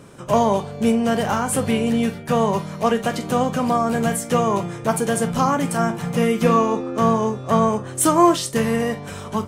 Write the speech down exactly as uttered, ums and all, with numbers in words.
おうみんなで遊びに行こう俺たちと Come on and let's go 夏だぜパーティータイムでよ、oh, oh、そして